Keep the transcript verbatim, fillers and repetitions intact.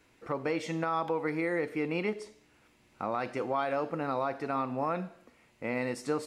Probation knob over here if you need it. I liked it wide open and I liked it on one, and it still